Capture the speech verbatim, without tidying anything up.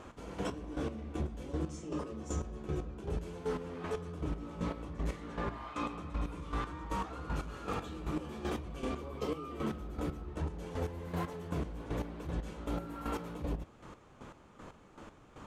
Sequence.